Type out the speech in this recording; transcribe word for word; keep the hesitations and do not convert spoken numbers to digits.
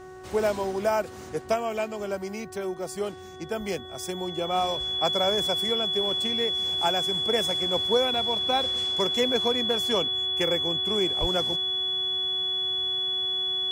Escuela modular, estamos hablando con la ministra de Educación y también hacemos un llamado a través de Desafío Plantemos Chile a las empresas que nos puedan aportar, porque es mejor inversión que reconstruir a una comunidad.